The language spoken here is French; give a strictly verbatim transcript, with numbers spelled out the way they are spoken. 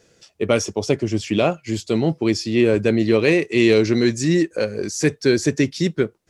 Et ben, c'est pour ça que je suis là, justement, pour essayer d'améliorer. Et euh, je me dis, euh, cette, cette équipe,